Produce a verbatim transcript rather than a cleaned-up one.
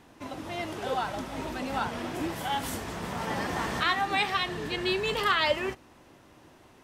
เราเป็นเออว่ะเราพูดไปนี่ว่ะอ่ะทำไมฮันวันนี้มีถ่ายด้วย